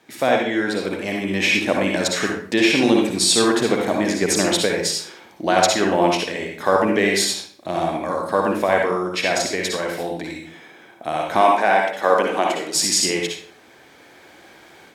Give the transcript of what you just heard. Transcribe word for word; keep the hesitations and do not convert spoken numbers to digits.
Five years of an ammunition company as traditional and conservative a company as it gets in our space. Last year launched a carbon-based um, or carbon fiber chassis-based rifle, the uh, Compact Carbon Hunter, the C C H.